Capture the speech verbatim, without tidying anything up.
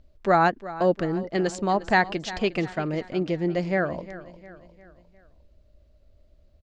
brought, opened, and a small package taken from it and given to Harold.